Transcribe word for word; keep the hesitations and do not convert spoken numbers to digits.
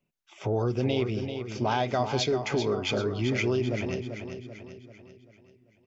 For the Navy, flag officer tours are usually limited.